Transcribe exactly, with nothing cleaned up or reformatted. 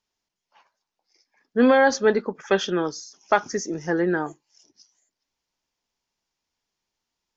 Numerous medical professionals practice in Helena.